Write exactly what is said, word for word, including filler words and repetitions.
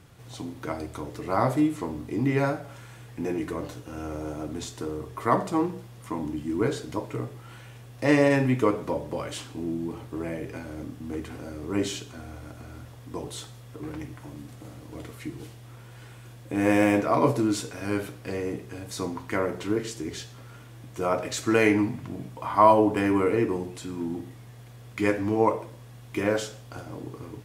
some guy called Ravi from India, and then we got uh, Mister Crampton from the U S, a doctor, and we got Bob Boyce, who ra uh, made uh, race uh, uh, boats running on uh, water fuel. And all of those have, a, have some characteristics that explain how they were able to get more gas uh,